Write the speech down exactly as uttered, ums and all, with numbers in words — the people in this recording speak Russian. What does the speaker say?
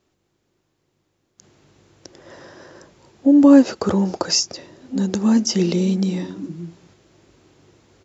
убавь громкость на два деления